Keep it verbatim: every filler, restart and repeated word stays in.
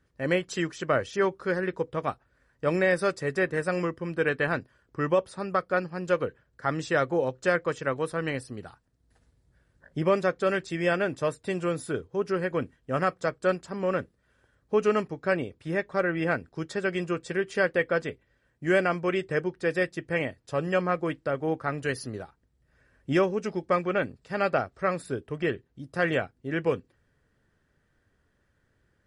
엠에이치 육십 알 시호크 헬리콥터가 영내에서 제재 대상 물품들에 대한 불법 선박간 환적을 감시하고 억제할 것이라고 설명했습니다. 이번 작전을 지휘하는 저스틴 존스 호주 해군 연합작전 참모는 호주는 북한이 비핵화를 위한 구체적인 조치를 취할 때까지 유엔 안보리 대북제재 집행에 전념하고 있다고 강조했습니다. 이어 호주 국방부는 캐나다, 프랑스, 독일, 이탈리아, 일본,